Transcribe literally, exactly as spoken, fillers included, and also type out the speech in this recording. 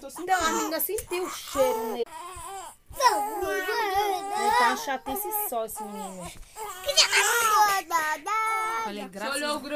Não, a menina sentiu o cheiro nele. Ele tá chato esse só, esse menino. Olha, graças a Deus.